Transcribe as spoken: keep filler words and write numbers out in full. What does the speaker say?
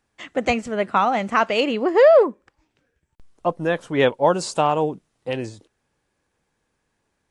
But thanks for the call and top eighty. Woohoo! Up next, we have Aristotle and his